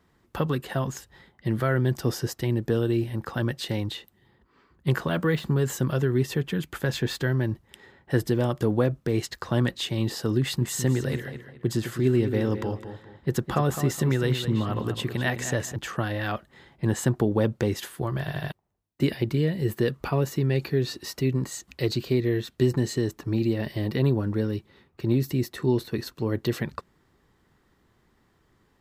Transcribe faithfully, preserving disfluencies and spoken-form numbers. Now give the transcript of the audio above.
public health, environmental sustainability, and climate change. In collaboration with some other researchers, Professor Sterman has developed a web-based climate change solution simulator, which is freely available. It's a policy simulation model that you can access and try out in a simple web-based format. The idea is that policymakers, students, educators, businesses, the media, and anyone really can use these tools to explore different